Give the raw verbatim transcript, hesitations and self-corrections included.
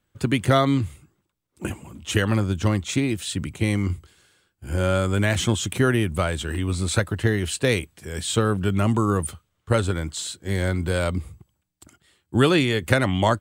to become chairman of the Joint Chiefs. He became uh, the National Security Advisor. He was the Secretary of State. He served a number of presidents and um, really uh, kind of marked